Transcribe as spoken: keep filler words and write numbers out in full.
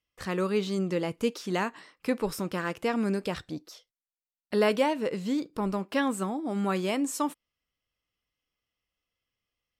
à l'origine de la tequila que pour son caractère monocarpique. L'agave vit pendant quinze ans en moyenne sans